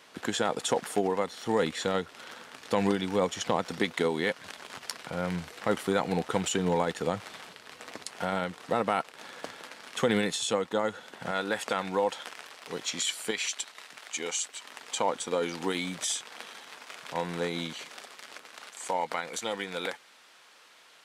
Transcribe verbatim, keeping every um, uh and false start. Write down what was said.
because out of the top four I've had three, so done really well. Just not had the big girl yet. Um, hopefully that one will come sooner or later though. Um, around about twenty minutes or so ago, uh, left hand rod, which is fished just tight to those reeds on the far bank. There's nobody in the left